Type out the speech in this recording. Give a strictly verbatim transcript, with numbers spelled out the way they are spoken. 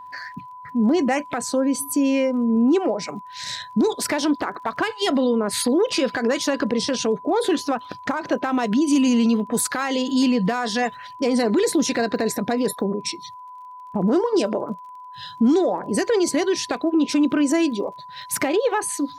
мы дать по совести не можем. Ну, скажем так, пока не было у нас случаев, когда человека, пришедшего в консульство, как-то там обидели или не выпускали, или даже, я не знаю, были случаи, когда пытались там повестку вручить? По-моему, не было. Но из этого не следует, что такого ничего не произойдет. Скорее, вас